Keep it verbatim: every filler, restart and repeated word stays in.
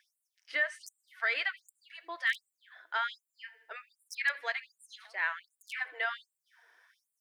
just afraid of people down. Um, I'm scared of letting myself down. I have no